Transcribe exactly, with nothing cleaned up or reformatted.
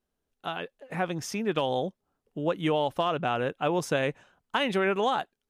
uh, having seen it all, what you all thought about it. I will say I enjoyed it a lot.